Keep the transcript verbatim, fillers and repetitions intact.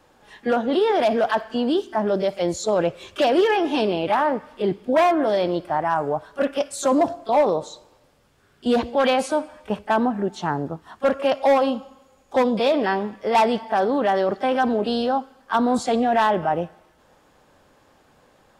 Los líderes, los activistas, los defensores, que vive en general el pueblo de Nicaragua, porque somos todos. Y es por eso que estamos luchando, porque hoy condenan la dictadura de Ortega Murillo a Monseñor Álvarez.